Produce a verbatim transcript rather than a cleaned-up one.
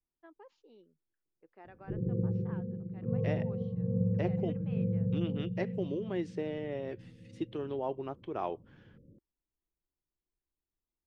Tampa sim. Eu quero agora tampa assado, eu não quero mais É, roxa. Eu é, quero com, vermelha. Uhum, é comum, mas é, se tornou algo natural.